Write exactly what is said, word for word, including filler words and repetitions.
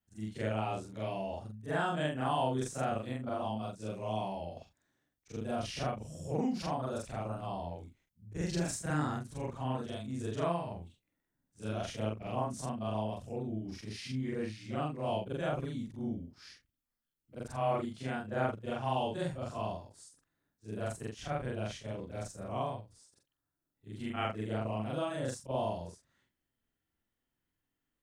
دی که رزگاه دم نای سرغین برآمد ز راه. چو در شب خروش آمد از کرنای، بجستند ترکان جنگی ز جای. ز لشکر برانسان برآمد خروش، که شیر ژیان را بدرید گوش. به تاریکی اندر دهاده بخواست، ز دست چپ لشکر و دست راست. یکی مرد دگر را ندانست باز،